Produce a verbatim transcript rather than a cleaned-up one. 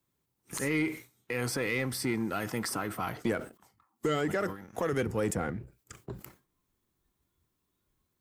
A, I'll say A M C and I think Sci-Fi. Yeah. Well, you got a, quite a bit of playtime.